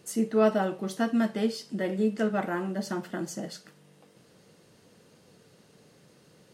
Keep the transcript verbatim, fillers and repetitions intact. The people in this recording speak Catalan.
situada al costat mateix del llit del barranc de Sant Francesc.